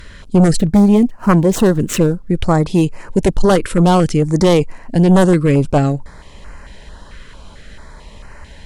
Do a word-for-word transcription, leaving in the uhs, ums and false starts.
"Your most obedient, humble servant, sir," replied he, with the polite formality of the day, and another grave bow.